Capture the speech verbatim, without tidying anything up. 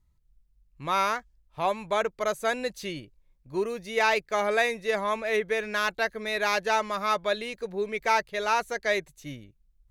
माँ, हम बड़ प्रसन्न छी। गुरुजी आइ कहलनि जे हम एहि बेर नाटकमे राजा महाबलीक भूमिका खेला सकैत छी।